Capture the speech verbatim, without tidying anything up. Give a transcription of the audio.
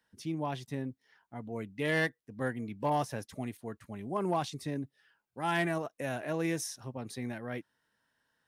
Team Washington. Our boy Derek, the Burgundy Boss, has twenty-four twenty-one Washington. Ryan El- uh, Elias, hope I'm saying that right,